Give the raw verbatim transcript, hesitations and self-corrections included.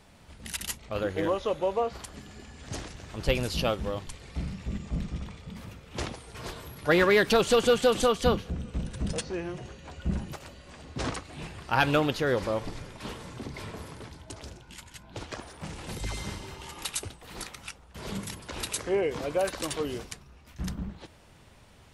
Oh, they're here. Also above us? I'm taking this chug, bro. Right here, right here. Toast, toast, toast, toast, toast, toast. I see him. I have no material, bro. Here, I got some for you.